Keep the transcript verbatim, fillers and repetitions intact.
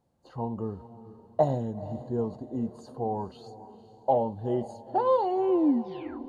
stronger, and he felt its force on his face.